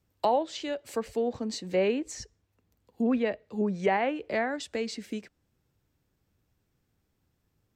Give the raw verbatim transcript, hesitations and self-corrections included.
Als je vervolgens weet hoe, je, hoe jij er specifiek